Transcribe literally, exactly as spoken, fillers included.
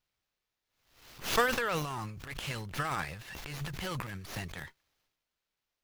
Further along Brick Hill Drive is the Pilgrim Center.